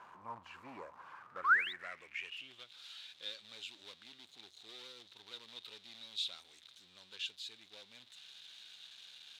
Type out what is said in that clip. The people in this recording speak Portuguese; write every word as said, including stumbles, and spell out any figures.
não desvia da realidade objetiva, mas o Abílio colocou o problema noutra dimensão e que não deixa de ser igualmente